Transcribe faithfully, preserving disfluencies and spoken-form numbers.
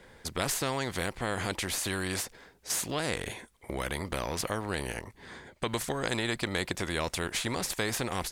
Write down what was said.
His best-selling Vampire Hunter series, Slay, wedding bells are ringing. But before Anita can make it to the altar, she must face an obstacle.